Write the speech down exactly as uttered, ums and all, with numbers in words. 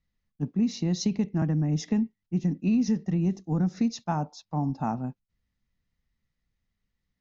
De plysje siket nei de minsken dy't in izerdraad oer in fytspaad spand hawwe.